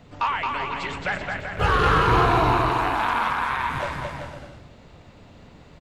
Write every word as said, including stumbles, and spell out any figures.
I know which is better.